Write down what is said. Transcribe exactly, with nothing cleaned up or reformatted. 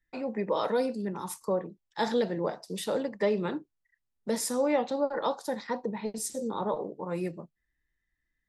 رأيه بيبقى قريب من أفكاري أغلب الوقت، مش هقولك دايما، بس هو يعتبر أكتر حد بحس إن آراءه قريبة.